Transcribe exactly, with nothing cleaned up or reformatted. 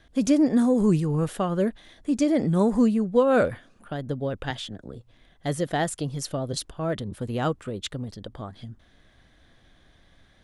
"They didn't know who you were, Father. They didn't know who you were," cried the boy passionately, as if asking his father's pardon for the outrage committed upon him.